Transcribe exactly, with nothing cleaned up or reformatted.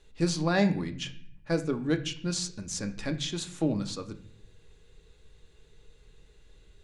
His language has the richness and sententious fullness of the